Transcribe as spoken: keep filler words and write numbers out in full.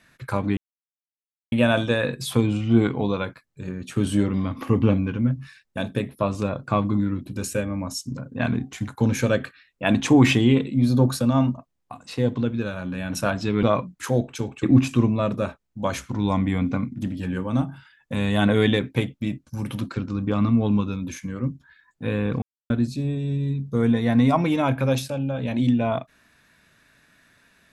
kavga genelde sözlü olarak e, çözüyorum ben problemlerimi. Yani pek fazla kavga gürültü de sevmem aslında. Yani çünkü konuşarak yani çoğu şeyi yüzde doksanın şey yapılabilir herhalde. Yani sadece böyle çok çok çok uç durumlarda başvurulan bir yöntem gibi geliyor bana. E, yani öyle pek bir vurdulu kırdılı bir anım olmadığını düşünüyorum. E, onun harici böyle yani ama yine arkadaşlarla yani illa